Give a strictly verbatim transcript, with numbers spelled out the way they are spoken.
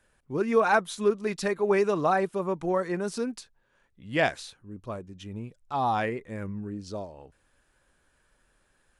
Will you absolutely take away the life of a poor innocent?" "Yes," replied the genie, "I am resolved."